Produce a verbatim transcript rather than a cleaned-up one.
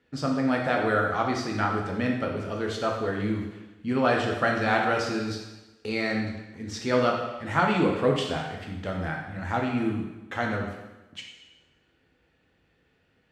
something like that, where obviously not with the Mint, but with other stuff where you've utilized your friends' addresses and, and scaled up? And how do you approach that if you've done that? You know, how do you kind of